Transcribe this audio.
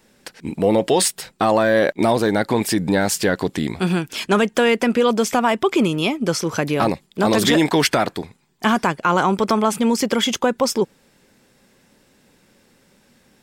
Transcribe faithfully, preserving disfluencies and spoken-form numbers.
monopost, ale naozaj na konci dňa ste ako tím. Uh-huh. No veď to je, ten pilot dostáva aj pokyny, nie? Do slúchadiel. Áno, no, áno takže... s výnimkou štartu. Aha tak, ale on potom vlastne musí trošičku aj poslúchať.